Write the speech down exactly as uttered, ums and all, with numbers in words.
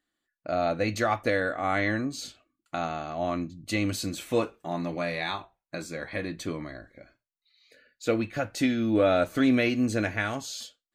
Uh, they drop their irons uh, on Jameson's foot on the way out as they're headed to America. So we cut to uh, three maidens in a house.